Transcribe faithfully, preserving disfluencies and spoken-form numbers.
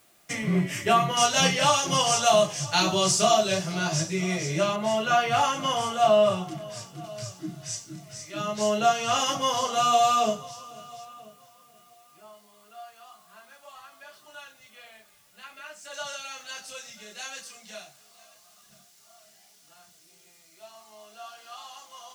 یا مولا یا مولا ابا صالح مهدی یا مولا یا مولا یا مولا یا مولا یا مولا یا همه با هم بخونن دیگه، نه من صدا دارم نه تو دیگه. دمتون گرم. یا مولا یا